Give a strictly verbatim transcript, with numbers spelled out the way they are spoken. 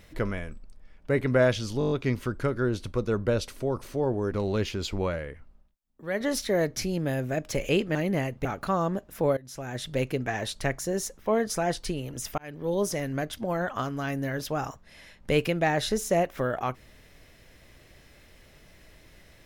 come in. Bacon Bash is looking for cookers to put their best fork forward delicious way. Register a team of up to eight men at dot com forward slash Bacon Bash Texas forward slash teams. Find rules and much more online there as well. Bacon Bash is set for October.